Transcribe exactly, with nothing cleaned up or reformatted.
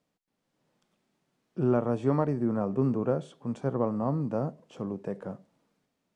La regió meridional d'Hondures conserva el nom de Choluteca.